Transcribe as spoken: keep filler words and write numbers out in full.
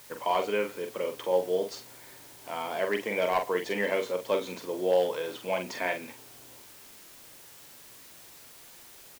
they're positive. They put out twelve volts. Uh, everything that operates in your house that plugs into the wall is one ten.